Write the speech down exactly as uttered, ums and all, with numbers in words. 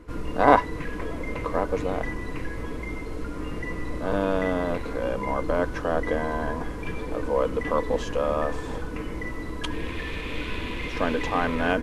Ah! What the crap is that? Okay, more backtracking. Avoid the purple stuff. Just trying to time that.